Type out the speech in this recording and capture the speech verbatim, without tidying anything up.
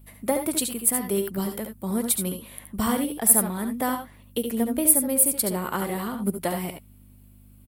दंत चिकित्सा देखभाल तक पहुंच में भारी असमानता एक लंबे समय से चला आ रहा मुद्दा है।